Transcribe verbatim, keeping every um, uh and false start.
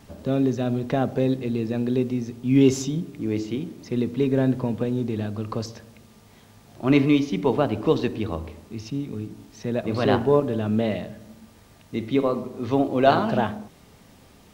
dont les Américains appellent et les Anglais disent U S C. U S C. C'est la plus grande compagnie de la Gold Coast. On est venu ici pour voir des courses de pirogues. Ici, oui. C'est voilà. Au bord de la mer. Les pirogues vont au large.